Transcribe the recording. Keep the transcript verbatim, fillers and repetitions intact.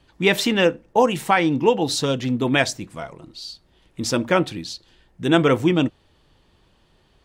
We have seen a horrifying global surge in domestic violence. In some countries, the number of women